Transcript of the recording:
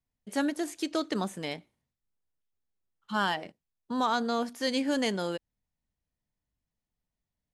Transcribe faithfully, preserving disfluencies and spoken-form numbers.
めちゃめちゃ透き通ってますね。はい。もうあの、普通に船の上